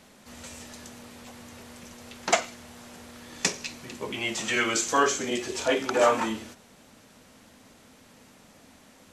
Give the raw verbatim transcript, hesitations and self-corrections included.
What we need to do is first we need to tighten down the